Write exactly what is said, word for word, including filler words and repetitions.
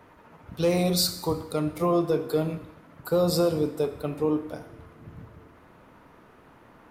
Players could control the gun cursor with the control pad.